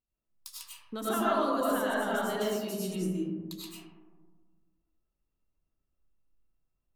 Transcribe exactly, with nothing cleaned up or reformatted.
No sama go go start house next week Tuesday.